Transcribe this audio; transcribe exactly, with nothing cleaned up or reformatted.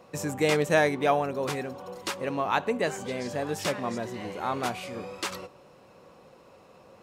This is Gamer Tag. If y'all want to go hit him, hit him up. I think that's Gamer Tag. Let's check my messages. I'm not sure.